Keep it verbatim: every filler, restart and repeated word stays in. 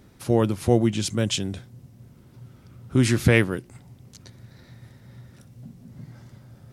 for the four we just mentioned, who's your favorite?